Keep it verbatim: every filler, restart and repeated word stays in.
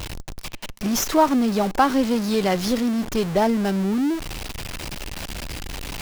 L'histoire n'ayant pas réveillé la virilité d'Al-Mamoun,